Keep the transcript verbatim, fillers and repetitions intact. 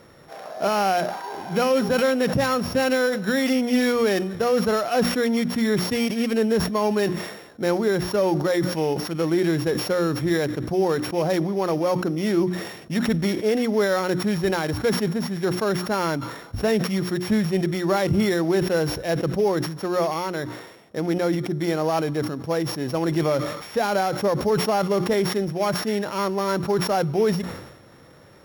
Uh, those that are in the town center greeting you, and those that are ushering you to your seat, even in this moment, man, we are so grateful for the leaders that serve here at the porch. Well, hey, we want to welcome you. You could be anywhere on a Tuesday night, especially if this is your first time. Thank you for choosing to be right here with us at the porch. It's a real honor. And we know you could be in a lot of different places. I want to give a shout out to our Porch Live locations, watching online, Porch Live Boise.